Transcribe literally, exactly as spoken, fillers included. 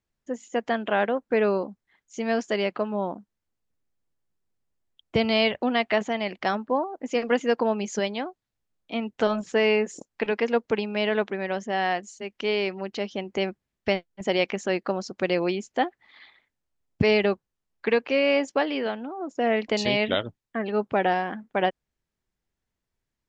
No sé si sea tan raro, pero sí me gustaría como tener una casa en el campo. Siempre ha sido como mi sueño. Entonces, creo que es lo primero, lo primero. O sea, sé que mucha gente pensaría que soy como súper egoísta, pero creo que es válido, ¿no? O sea, el Sí, tener claro. algo para, para